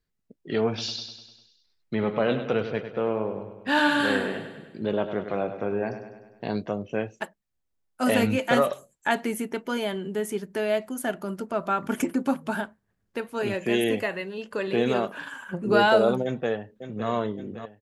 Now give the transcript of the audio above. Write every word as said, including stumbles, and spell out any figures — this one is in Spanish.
Y ush, mi papá era el prefecto de, de la preparatoria. Entonces, O sea que a, entró, a ti sí te podían decir, te voy a acusar con tu papá porque tu papá te podía sí, castigar en el sí, colegio. no, Guau. literalmente, no, y